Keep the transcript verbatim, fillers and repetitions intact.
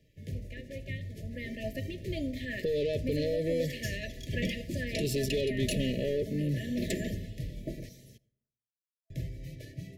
การบริการของโรงแรมเราสักนิดนึงค่ะไม่ทราบว่าลูกค้าประทับใจ This has got to be kind of open